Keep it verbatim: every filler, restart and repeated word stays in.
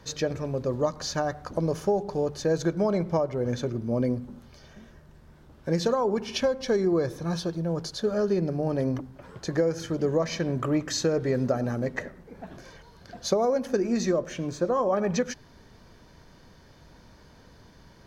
This gentleman with the rucksack on the forecourt says, "Good morning, Padre." And I said, "Good morning." And he said, "Oh, which church are you with?" And I said, "You know, it's too early in the morning to go through the Russian, Greek, Serbian dynamic." So I went for the easy option and said, "Oh, I'm Egyptian."